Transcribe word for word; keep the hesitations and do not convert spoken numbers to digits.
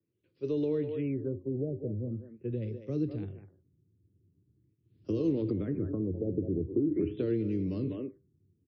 For the Lord Jesus, we welcome him today. Brother Tyler. Hello and welcome back to From the Pulpit to the Booth. We're starting a new month